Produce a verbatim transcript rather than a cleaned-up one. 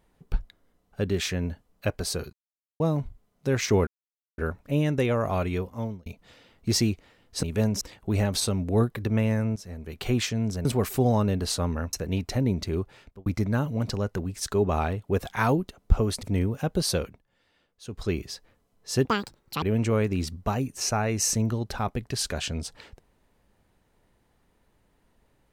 edition episodes. Well, they're shorter, and they are audio only. You see, some events, we have some work demands and vacations, and we're full on into summer that need tending to, but we did not want to let the weeks go by without post new episode. So please, sit back, try to enjoy these bite-sized single topic discussions